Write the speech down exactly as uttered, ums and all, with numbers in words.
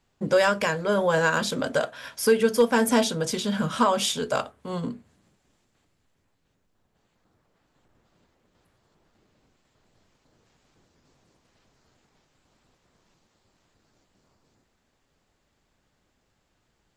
你都要赶论文啊什么的，所以就做饭菜什么其实很耗时的。嗯。